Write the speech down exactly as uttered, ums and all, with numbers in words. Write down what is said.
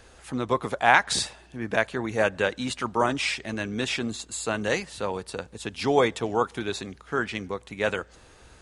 from the book of Acts. Maybe back here we had uh, Easter brunch and then Missions Sunday, so it's a it's a joy to work through this encouraging book together.